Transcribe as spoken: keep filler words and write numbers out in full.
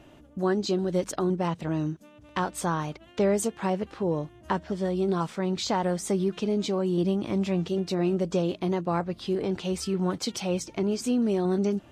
One gym with its own bathroom. Outside, there is a private pool, a pavilion offering shadow so you can enjoy eating and drinking during the day, and a barbecue in case you want to taste an easy meal and